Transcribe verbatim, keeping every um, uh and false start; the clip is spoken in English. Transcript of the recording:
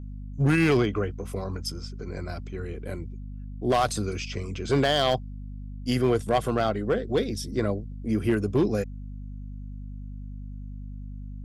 really great performances in, in that period, and lots of those changes. And now, even with Rough and Rowdy Ways, you know, you hear the bootleg.